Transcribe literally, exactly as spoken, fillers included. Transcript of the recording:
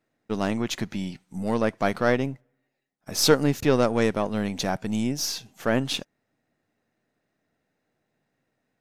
the language could be more like bike riding. I certainly feel that way about learning Japanese, French,